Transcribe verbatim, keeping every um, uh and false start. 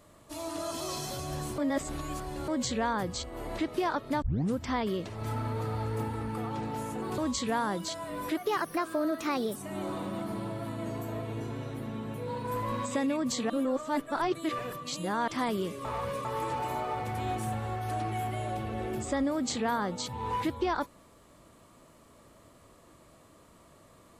उजराज, कृपया अपना फोन उठाइए। उजराज, कृपया अपना फोन उठाइए। सनोज उठाइए। सनोज राज, कृपया